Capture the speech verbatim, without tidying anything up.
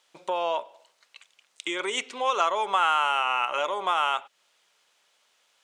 un po' il ritmo. La Roma, la Roma